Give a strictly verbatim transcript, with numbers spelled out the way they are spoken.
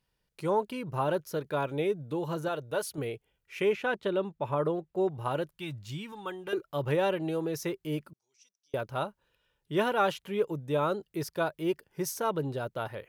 क्योंकि भारत सरकार ने दो हजार दस में शेषाचलम पहाड़ों को भारत के जीवमंडल अभयारण्यों में से एक घोषित किया था, यह राष्ट्रीय उद्यान इसका एक हिस्सा बन जाता है।